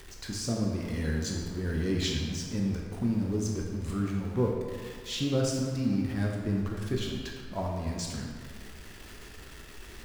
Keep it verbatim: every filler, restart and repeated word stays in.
to some of the airs with variations in the Queen Elizabeth versional book, she must indeed have been proficient on the instrument.